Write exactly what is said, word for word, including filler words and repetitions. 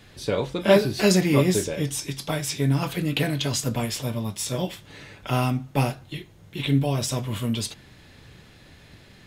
Itself, the bass as, is as it not is, too bad. it's it's basic enough, and you can adjust the bass level itself. Um, but you you can buy a subwoofer and just